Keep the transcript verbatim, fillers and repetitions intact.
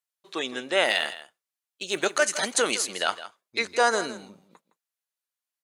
것도 있는데 이게 몇 가지 단점이 있습니다. 일단은